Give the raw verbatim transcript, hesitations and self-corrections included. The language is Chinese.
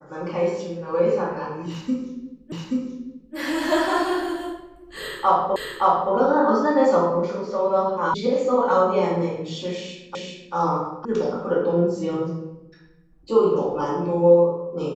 蛮开心的，我也想当你。哦哦，我刚刚我是在那小红书搜的话，直接搜 L V M H 是啊、呃、日本或者东京，就有蛮多那